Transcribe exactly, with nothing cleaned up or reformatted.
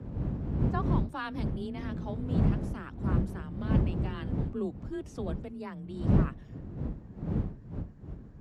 เจ้าของฟาร์มแห่งนี้นะคะเขามีทักษะความสามารถในการปลูกพืชสวนเป็นอย่างดีค่ะ